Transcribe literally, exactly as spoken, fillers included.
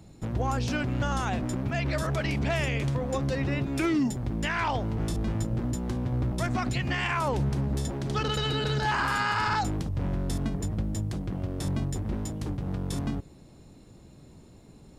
Why shouldn't I make everybody pay for what they didn't do? Now! Right fucking now!